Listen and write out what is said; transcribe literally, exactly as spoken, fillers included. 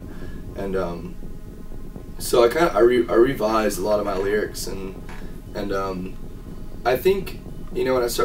and um, so I kind of I, re I revised a lot of my lyrics, and and um, I think, you know, when I started